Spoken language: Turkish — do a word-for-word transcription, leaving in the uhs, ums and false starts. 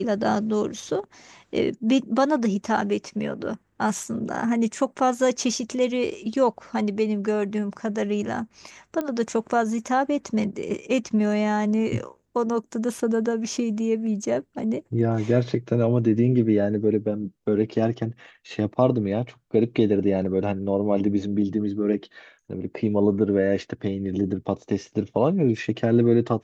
daha doğrusu e, be- bana da hitap etmiyordu aslında. Hani çok fazla çeşitleri yok hani benim gördüğüm kadarıyla. Bana da çok fazla hitap etmedi, etmiyor yani. O noktada sana da bir şey diyemeyeceğim. Hani Ya gerçekten ama dediğin gibi yani böyle ben börek yerken şey yapardım ya, çok garip gelirdi yani böyle hani normalde bizim bildiğimiz börek hani böyle kıymalıdır veya işte peynirlidir, patateslidir falan ya, şekerli böyle tat